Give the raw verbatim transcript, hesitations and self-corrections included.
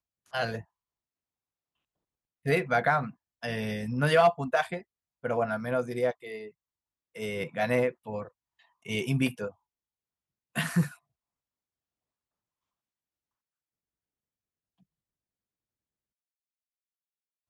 Dale. Sí, bacán. Eh, no llevaba puntaje, pero bueno, al menos diría que eh, gané por eh, invicto.